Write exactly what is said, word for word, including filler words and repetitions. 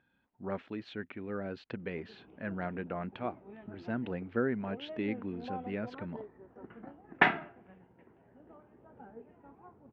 roughly circular as to base and rounded on top, resembling very much the igloos of the Eskimo.